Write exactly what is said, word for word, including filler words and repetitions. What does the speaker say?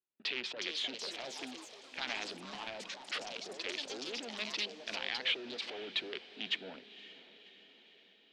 tastes like it's super healthy, kind of has a mild tropical taste, a little minty, and I actually look forward to it each morning.